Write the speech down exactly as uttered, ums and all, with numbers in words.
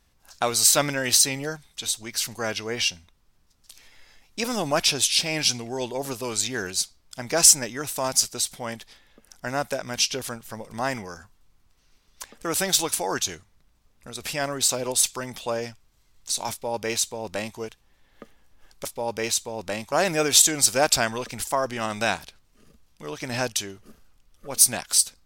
I was a seminary senior, just weeks from graduation. Even though much has changed in the world over those years, I'm guessing that your thoughts at this point are not that much different from what mine were. There were things to look forward to. There was a piano recital, spring play, softball, baseball, banquet, football, baseball, banquet. I and the other students of that time were looking far beyond that. We were looking ahead to what's next.